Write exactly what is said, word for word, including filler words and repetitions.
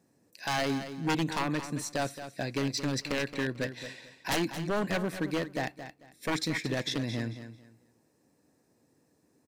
I reading comics and stuff, uh, getting to know his character, but I won't ever forget that first introduction to him.